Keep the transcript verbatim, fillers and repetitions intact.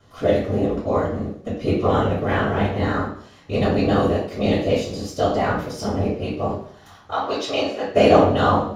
critically important. The people on the ground right now, you know, we know that communications are still down for so many people, uh, which means that they don't know